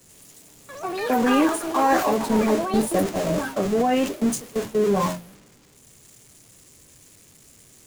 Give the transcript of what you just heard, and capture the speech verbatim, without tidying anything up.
The leaves are alternate and simple, ovoid and typically long.